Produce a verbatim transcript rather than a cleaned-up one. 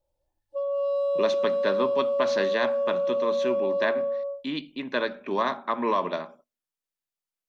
L'espectador pot passejar per tot el seu voltant i interactuar amb l'obra.